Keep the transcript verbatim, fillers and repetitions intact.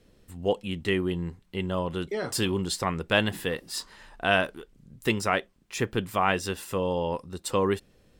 what you do in, in order yeah. to understand the benefits. Uh, things like TripAdvisor for the tourist